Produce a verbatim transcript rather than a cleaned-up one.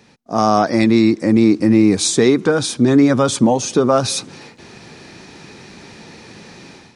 uh, and he and he and he has saved us, many of us, most of us.